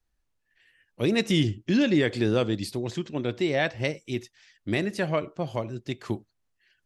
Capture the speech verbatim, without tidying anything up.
Og en af de yderligere glæder ved de store slutrunder, det er at have et managerhold på holdet punktum d k.